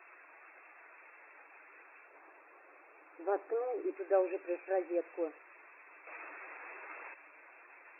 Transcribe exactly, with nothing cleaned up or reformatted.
воткнул и туда уже пришь розетку.